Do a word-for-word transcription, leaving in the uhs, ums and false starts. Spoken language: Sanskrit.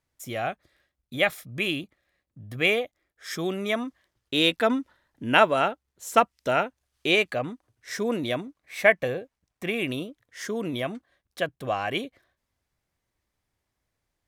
स्य एफ् बी द्वे शून्यम् एकं नव सप्त एकं शून्यं षट् त्रीणि शून्यं चत्वारि